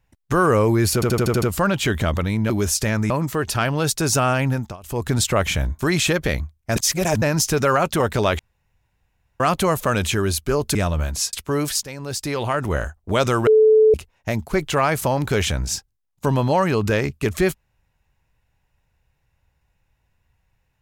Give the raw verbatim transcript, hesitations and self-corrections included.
Burrow is the, the, the, the furniture company known withstand the known for timeless design and thoughtful construction, free shipping, and extends to their outdoor collection. Their outdoor furniture is built to the elements, proof stainless steel hardware, weather and quick dry foam cushions. For Memorial Day, get fifty